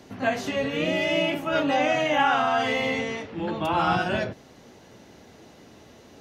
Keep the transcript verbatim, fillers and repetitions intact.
तशरीफ ले आए मुबारक।